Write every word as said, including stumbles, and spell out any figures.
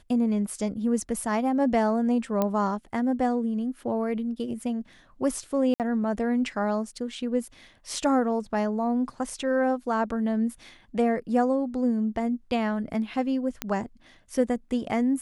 In an instant, he was beside Amabel, and they drove off, Amabel leaning forward and gazing wistfully at her mother and Charles, till she was startled by a long cluster of laburnums, their yellow bloom bent down and heavy with wet, so that the ends